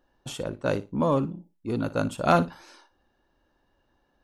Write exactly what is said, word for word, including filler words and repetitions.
שעלתה אתמול, יונתן שאל,